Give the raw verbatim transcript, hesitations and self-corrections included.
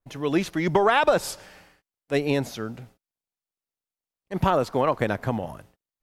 to release for you Barabbas, they answered. And Pilate's going, okay, now come on.